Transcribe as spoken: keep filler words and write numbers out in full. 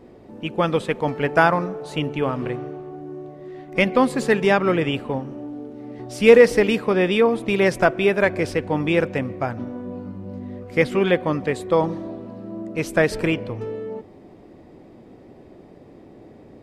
y cuando se completaron, sintió hambre. Entonces el diablo le dijo: si eres el Hijo de Dios, dile a esta piedra que se convierta en pan. Jesús le contestó: está escrito,